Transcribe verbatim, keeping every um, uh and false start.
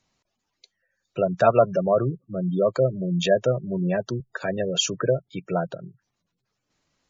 Plantar blat de moro, mandioca, mongeta, moniato, canya de sucre i plàtan.